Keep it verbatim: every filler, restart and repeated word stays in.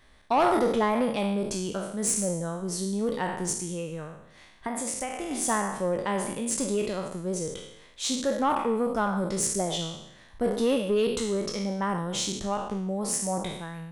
All the declining enmity of Miss Milner was renewed at this behaviour, and suspecting Sandford as the instigator of the visit, she could not overcome her displeasure, but gave way to it in a manner she thought the most mortifying.